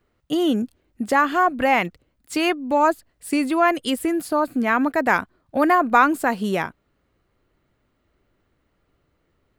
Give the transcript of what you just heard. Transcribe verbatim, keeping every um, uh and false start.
ᱤᱧ ᱡᱟᱦᱟᱸ ᱵᱨᱟᱱᱰ ᱪᱮᱯᱷᱵᱚᱥᱥ ᱥᱠᱤᱡᱣᱟᱱ ᱤᱥᱤᱱ ᱥᱚᱥ ᱧᱟᱢᱟᱠᱟᱫᱟ ᱚᱱᱟ ᱵᱟᱝ ᱥᱟᱹᱦᱤᱭᱟ ᱾